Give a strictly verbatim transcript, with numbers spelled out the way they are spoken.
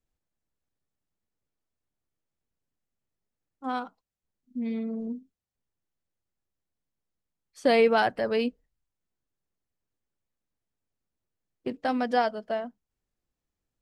हाँ। हम्म। सही बात है भाई। कितना मजा आता था।